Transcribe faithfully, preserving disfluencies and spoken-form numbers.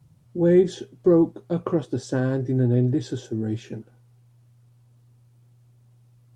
Waves broke across the sand in an endless oscillation.